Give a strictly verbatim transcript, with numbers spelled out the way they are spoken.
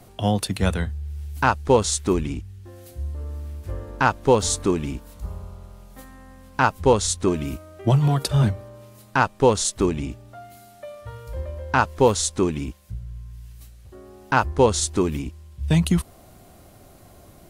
all together. Apostoli. Apostoli. Apostoli. One more time. Apostoli. Apostoli. Apostoli. Thank you.